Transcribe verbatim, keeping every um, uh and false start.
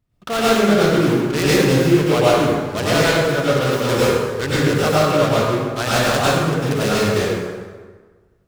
కాలాలున్న నటులు వేరే నటులతో పాటు మలయాళ చిత్ర పరిశ్రమలో రెండు దశాబ్దాల పాటు ఆయన ఆధిపత్యం చెలాయించారు.